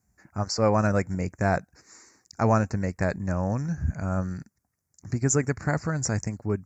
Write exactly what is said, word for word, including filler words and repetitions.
Um, so I want to like make that, I wanted to make that known, um, because like the preference I think would